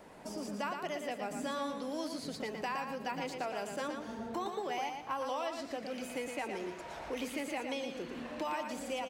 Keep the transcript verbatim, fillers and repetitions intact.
Da preservação, do uso sustentável, da restauração, como é a lógica do licenciamento. O licenciamento pode ser